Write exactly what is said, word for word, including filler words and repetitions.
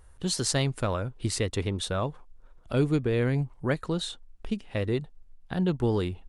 Just the same fellow, he said to himself, overbearing, reckless, pig-headed, and a bully.